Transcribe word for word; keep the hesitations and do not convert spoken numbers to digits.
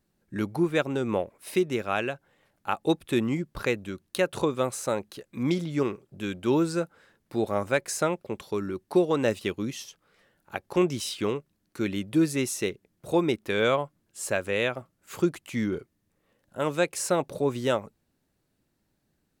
Le gouvernement fédéral a obtenu près de quatre-vingt-cinq millions de doses pour un vaccin contre le coronavirus, à condition que les deux essais prometteurs s'avèrent fructueux. Un vaccin provient